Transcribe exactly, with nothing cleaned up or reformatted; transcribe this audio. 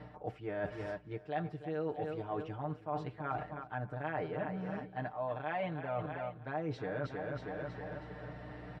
of je, je, je klemt te veel, of je houdt je hand vast. Ik ga aan het rijden en al rijden dan wijzen.